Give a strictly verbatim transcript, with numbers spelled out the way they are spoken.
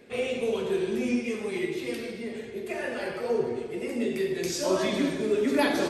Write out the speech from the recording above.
They ain't going to the league and win a championship. It's kind of like Kobe. And then the, the, the Suns, oh, you, you got some